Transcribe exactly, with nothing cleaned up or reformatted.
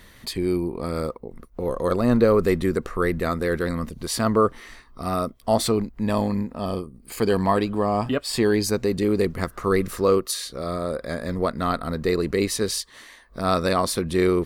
to uh, or Orlando. They do the parade down there during the month of December. Uh, also known uh, for their Mardi Gras yep. series that they do. They have parade floats uh, and whatnot on a daily basis. Uh, they also do